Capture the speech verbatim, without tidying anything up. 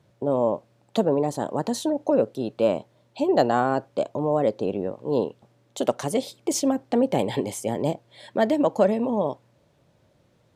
の多分皆さん私の声を聞いて変だなって思われているようにちょっと風邪ひいてしまったみたいなんですよね。まあでもこれも